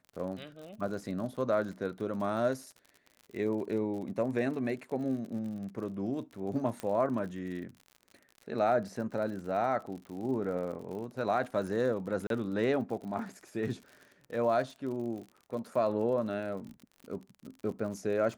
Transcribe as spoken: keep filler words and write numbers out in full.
Então, uhum. Mas assim, não sou da área de literatura, mas eu, eu então vendo meio que como um, um produto, ou uma forma de, sei lá, de centralizar a cultura, ou sei lá, de fazer o brasileiro ler um pouco mais, que seja. Eu acho que o, quando tu falou, né, eu, eu pensei, eu acho